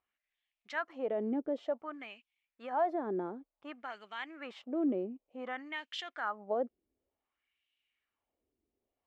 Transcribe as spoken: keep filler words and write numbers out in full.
जब हिरण्यकश्यपु ने यह जाना कि भगवान विष्णु ने हिरण्याक्ष का वध